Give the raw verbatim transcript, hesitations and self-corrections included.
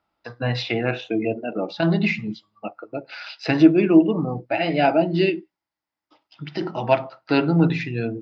şeyler söyleyenler de var. Sen ne düşünüyorsun bunun hakkında? Sence böyle olur mu? Ben ya bence bir tık abarttıklarını mı düşünüyorum?